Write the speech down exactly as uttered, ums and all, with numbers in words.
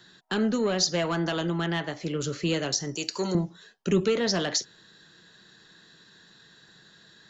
Ambdues beuen de l'anomenada filosofia del sentit comú, properes a l'experiència.